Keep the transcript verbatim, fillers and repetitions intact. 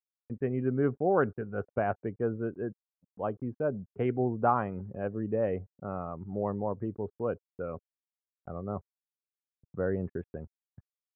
continue to move forward to this path, because it, it's like you said, cable's dying every day. Um, more and more people switch, so I don't know. Very interesting.